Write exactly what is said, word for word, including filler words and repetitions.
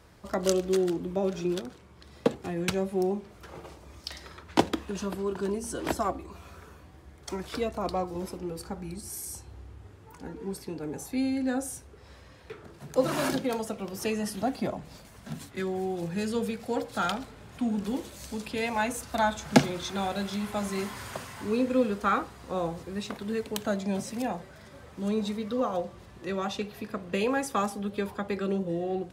Acabando do, do baldinho, aí eu já vou, eu já vou organizando, sabe? Aqui, ó, tá a bagunça dos meus cabides, o ursinho das minhas filhas. Outra coisa que eu queria mostrar pra vocês é isso daqui, ó. Eu resolvi cortar tudo, porque é mais prático, gente, na hora de fazer o embrulho, tá? Ó, eu deixei tudo recortadinho assim, ó, no individual. Eu achei que fica bem mais fácil do que eu ficar pegando o rolo.